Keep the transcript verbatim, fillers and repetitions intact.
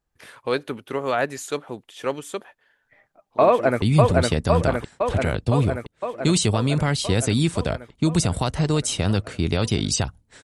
هو انتوا بتروحوا عادي الصبح وبتشربوا الصبح ولا مش 哦，أنا المفروض؟ 运动鞋等等，他这儿都有。有喜欢名牌鞋子、衣服的，又不想花太多钱的，可以了解一下。